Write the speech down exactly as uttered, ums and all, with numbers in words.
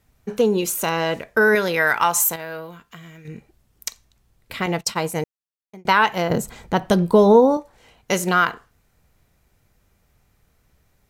Thing you said earlier also um, kind of ties in, and that is that the goal is not